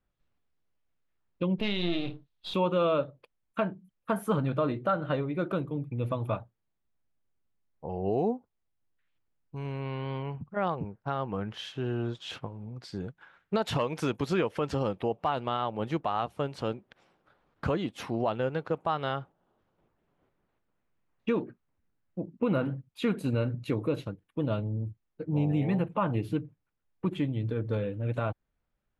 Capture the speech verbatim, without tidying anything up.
兄弟说的看看似很有道理，但还有一个更公平的方法。哦，嗯，让他们吃橙子。那橙子不是有分成很多瓣吗？我们就把它分成可以除完的那个瓣啊。就不不能，就只能九个橙，不能你里面的哦，瓣也是不均匀，对不对？那个大。